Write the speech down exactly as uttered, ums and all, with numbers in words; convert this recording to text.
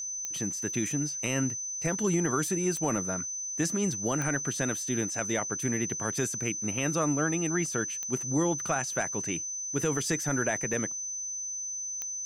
institutions, and Temple University is one of them. This means one hundred percent of students have the opportunity to participate in hands-on learning and research with world-class faculty. With over six hundred academic